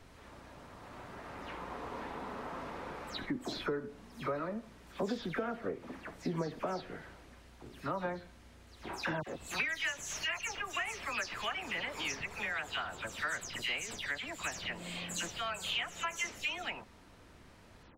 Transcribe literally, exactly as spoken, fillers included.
Sir, do I know you? Oh, this is Godfrey. He's my sponsor. No, thanks. We're just seconds away from a twenty-minute music marathon. But first, today's trivia question. The song Can't Fight This Feeling